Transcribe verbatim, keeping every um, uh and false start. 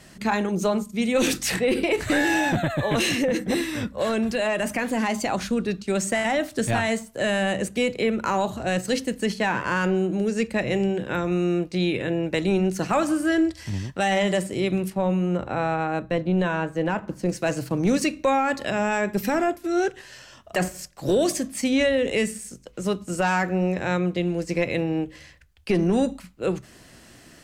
kein umsonst Videodreh. und und äh, das Ganze heißt ja auch Shoot It Yourself. Das ja. heißt, äh, es geht eben auch, äh, es richtet sich ja an MusikerInnen, ähm, die in Berlin zu Hause sind, mhm. weil das eben vom äh, Berliner Senat bzw. vom Music Board äh, gefördert wird. Das große Ziel ist sozusagen, ähm, den MusikerInnen genug äh,